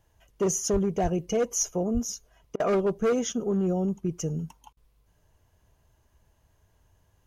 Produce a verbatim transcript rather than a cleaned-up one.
des Solidaritätsfonds der Europäischen Union bitten.